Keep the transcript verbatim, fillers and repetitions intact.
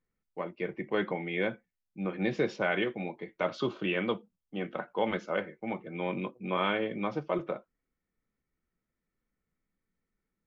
cualquier tipo de comida, no es necesario como que estar sufriendo mientras comes, ¿sabes? Es como que no, no, no hay, no hace falta.